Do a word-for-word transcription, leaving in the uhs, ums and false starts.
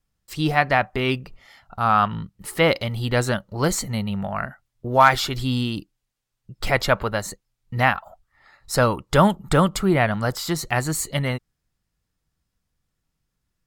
If he had that big um, fit and he doesn't listen anymore, why should he catch up with us now? So don't don't tweet at him. Let's just as a and it,